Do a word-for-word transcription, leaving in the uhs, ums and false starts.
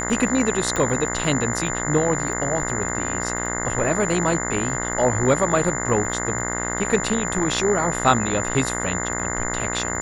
He could neither discover the tendency nor the author of these, but whatever they might be, or whoever might have broached them, he continued to assure our family of his friendship and protection.